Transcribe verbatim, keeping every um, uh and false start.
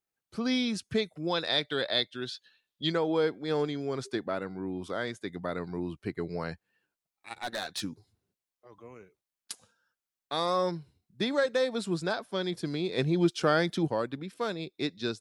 Please pick one actor or actress. You know what? We don't even want to stick by them rules. I ain't sticking by them rules picking one. I, I got two. Oh, go ahead. Um, D. Ray Davis was not funny to me, and he was trying too hard to be funny. It just